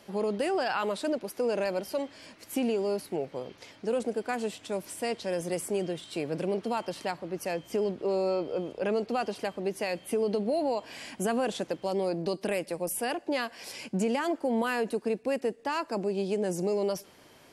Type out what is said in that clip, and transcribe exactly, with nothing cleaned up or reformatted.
Городили, а машини пустили реверсом вцілілою смугою. Дорожники кажуть, що все через рясні дощі. Відремонтувати шлях обіцяють ціло... ремонтувати шлях обіцяють цілодобово, завершити планують до третього серпня. Ділянку мають укріпити так, аби її не змило на